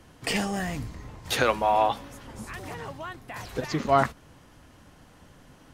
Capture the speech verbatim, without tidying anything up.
Killing. Kill them all. That's too far.